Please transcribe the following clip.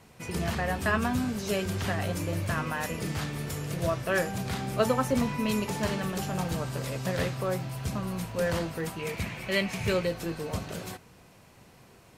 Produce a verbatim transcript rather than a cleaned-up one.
Kasi nga, parang tamang jelly siya and then tama rin water. Although kasi may, may mix na rin naman siya ng water eh. Pero I poured somewhere over here and then filled it with water.